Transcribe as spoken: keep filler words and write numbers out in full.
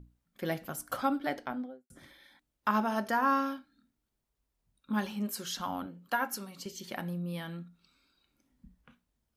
vielleicht was komplett anderes. Aber da mal hinzuschauen, dazu möchte ich dich animieren.